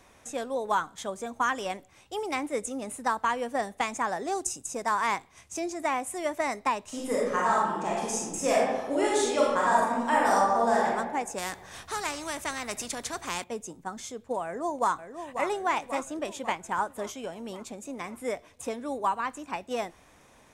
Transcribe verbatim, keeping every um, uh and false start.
窃落网，首先花莲一名男子今年四到八月份犯下了六起窃盗案，先是在四月份带梯子爬到民宅去行窃，五月时又爬到餐厅二楼偷了两万块钱，后来因为犯案的机车车牌被警方识破而落网。而另外在新北市板桥，则是有一名陈姓男子潜入娃娃机台店。